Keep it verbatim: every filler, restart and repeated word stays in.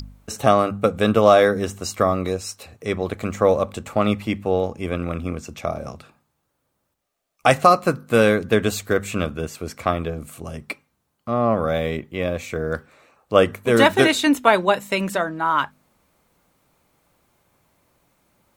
talent, but Vendelire is the strongest, able to control up to twenty people even when he was a child. I thought that the their description of this was kind of like, all right, yeah, sure. Like their definitions by what things are not.